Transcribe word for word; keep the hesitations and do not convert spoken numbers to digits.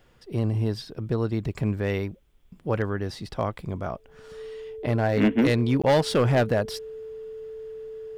in his ability to convey whatever it is he's talking about. And I mm-hmm. and you also have that